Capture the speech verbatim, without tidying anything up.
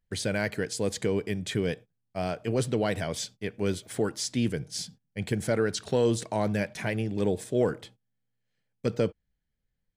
percent accurate, so let's go into it. Uh, it wasn't the White House. It was Fort Stevens, and Confederates closed on that tiny little fort. But the